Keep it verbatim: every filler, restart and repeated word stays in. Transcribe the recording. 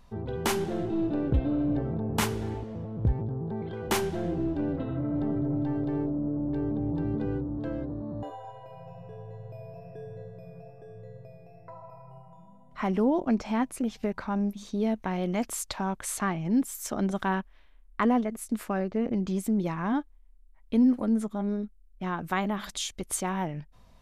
Hallo und herzlich willkommen hier bei Let's Talk Science zu unserer allerletzten Folge in diesem Jahr in unserem ja, Weihnachtsspezial.